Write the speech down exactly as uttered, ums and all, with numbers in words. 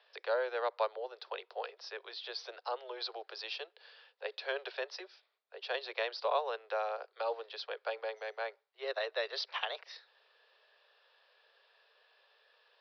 to go. They're up by more than twenty points. It was just an unlosable position. They turned defensive. They changed their game style, and uh, Melbourne just went bang, bang, bang, bang. Yeah, they they just panicked.